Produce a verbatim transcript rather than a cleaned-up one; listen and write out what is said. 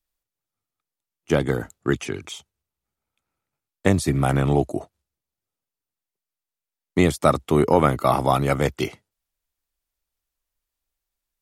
Jagger Richards. Ensimmäinen luku. Mies tarttui ovenkahvaan ja veti.